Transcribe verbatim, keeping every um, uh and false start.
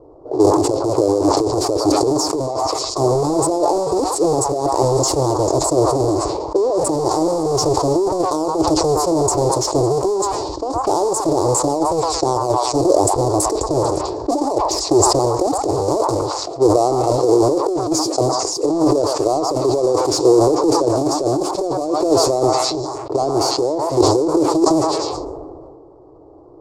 Ich habe hinterher die Kirchenklassen Schwenz gemacht. Einmal sei ein Blitz in das Werk eingeschlagen, erzählte ihn. Er und seine einheimischen Kollegen arbeiteten fünfundzwanzig Stunden durch, brachten alles wieder ans Laufen, darauf wurde erstmal was getrunken. Überhaupt stößt man ganz gerne mal an. Wir waren am Orinoco bis am Ende der Straße, am Oberlauf des Orinocos, da ging es dann nicht mehr weiter. Es war ein kleines Dorf mit Wollbeküchen.